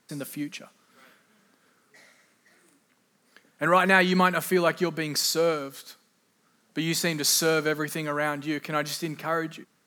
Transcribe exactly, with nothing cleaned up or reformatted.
in the future. And right now you might not feel like you're being served, but you seem to serve everything around you. Can I just encourage you?